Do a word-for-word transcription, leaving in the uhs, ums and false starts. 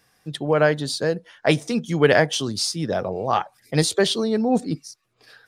to what I just said, I think you would actually see that a lot, and especially in movies.